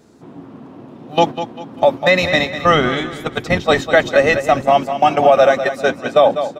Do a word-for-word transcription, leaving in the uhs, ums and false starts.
look of many, many crews that potentially scratch their heads sometimes and wonder why they don't get certain results.